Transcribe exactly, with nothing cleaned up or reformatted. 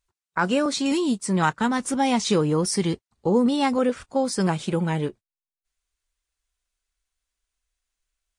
上尾市唯一の赤松林を擁する大宮ゴルフコースが広がる。